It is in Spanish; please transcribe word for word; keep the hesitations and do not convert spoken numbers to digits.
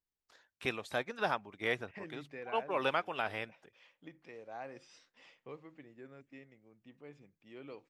Que lo saquen de las hamburguesas, porque eso es un Literal, problema con la gente. literal, es, esos pepinillos no tienen ningún tipo de sentido, lo